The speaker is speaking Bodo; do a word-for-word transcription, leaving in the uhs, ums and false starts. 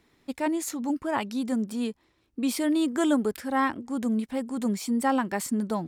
बबेखानि सुबुंफोरा गिदों दि बिसोरनि गोलोम बोथोरा गुदुंनिफ्राय गुदुंसिन जालांगासिनो दं।